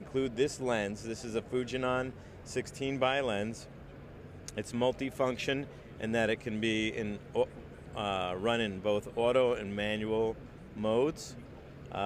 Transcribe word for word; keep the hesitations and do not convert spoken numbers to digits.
Include this lens. This is a Fujinon sixteen by lens. It's multifunction in that it can be in uh, run in both auto and manual modes.